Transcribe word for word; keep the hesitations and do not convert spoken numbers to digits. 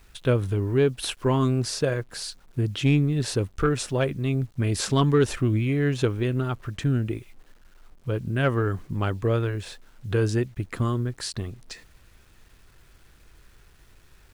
of the rib-sprung sex, the genius of purse lightning may slumber through years of inopportunity, but never, my brothers, does it become extinct.